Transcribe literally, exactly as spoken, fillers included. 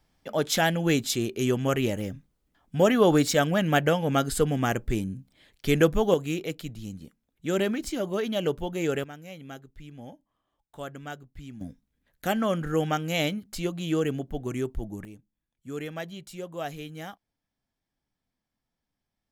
ochan weche e yo moriere, moriwo weche ang'wen madongo mag somo mar piny, kendo pogogi e kidienje. Yore mitiyogo inyalo pog e yore mang'eny mag pimo kod mag pimo. Ka nonro mang'eny tiyo gi yore mopogore opogore. Yore ma ji tiyogo ahinya